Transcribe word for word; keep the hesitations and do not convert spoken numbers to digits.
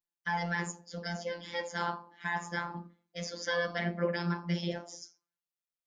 Además, su canción "Heads Up, Hearts Down" es usada para el programa "The Hills".